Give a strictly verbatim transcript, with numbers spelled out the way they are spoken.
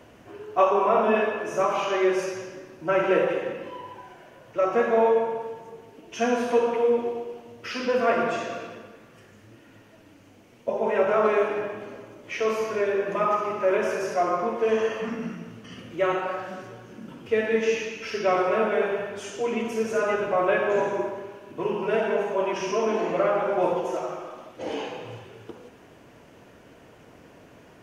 A u mamy zawsze jest najlepiej. Dlatego często tu przybywajcie. Opowiadały siostry matki Teresy z Kalkuty, jak kiedyś przygarnęły z ulicy zaniedbanego, brudnego, w poniszczonym ubraniu chłopca.